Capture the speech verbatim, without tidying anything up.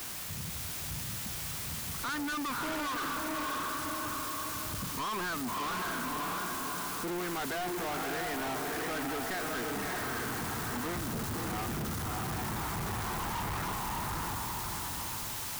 And number four. Well, I'm having fun. Put away my bath dog today and uh, so I can go catfishing. Boom.